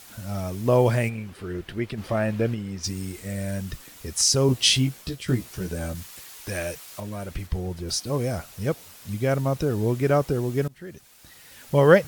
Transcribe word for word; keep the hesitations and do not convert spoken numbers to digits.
uh, low-hanging fruit. We can find them easy, and it's so cheap to treat for them that a lot of people will just, oh yeah, yep, you got them out there. We'll get out there. We'll get them treated. Well, right